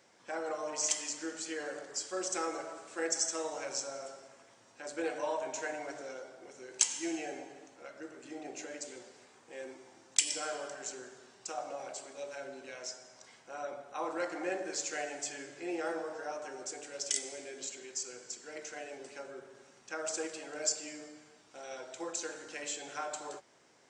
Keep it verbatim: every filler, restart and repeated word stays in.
Having all these, these groups here, it's the first time that Francis Tuttle has uh, has been involved in training with a with a union a group of union tradesmen, and these ironworkers are top notch. We love having you guys. Uh, I would recommend this training to any ironworker out there that's interested in the wind industry. It's a it's a great training. We cover tower safety and rescue, uh, torque certification, high torque